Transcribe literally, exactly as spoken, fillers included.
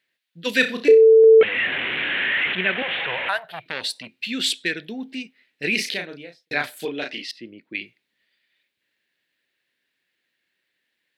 dove poter... In agosto anche i posti più sperduti rischiano di essere affollatissimi qui.